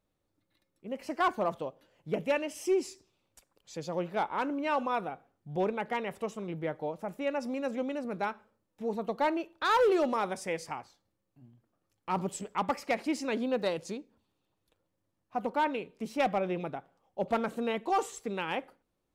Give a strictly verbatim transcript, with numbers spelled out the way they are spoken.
Είναι ξεκάθαρο αυτό. Γιατί αν εσείς, σε εισαγωγικά, αν μια ομάδα μπορεί να κάνει αυτό στον Ολυμπιακό, θα έρθει ένας μήνας, δύο μήνες μετά που θα το κάνει άλλη ομάδα σε εσάς. Mm. Από τους, άπαξ και αρχίσει να γίνεται έτσι, θα το κάνει τυχαία παραδείγματα ο Παναθηναϊκός στην ΑΕΚ